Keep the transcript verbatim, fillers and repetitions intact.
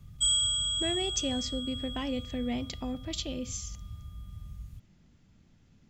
Mermaid tails will be provided for rent or purchase.